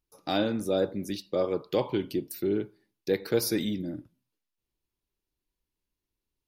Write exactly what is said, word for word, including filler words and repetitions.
allen Seiten sichtbare Doppelgipfel der Kösseine.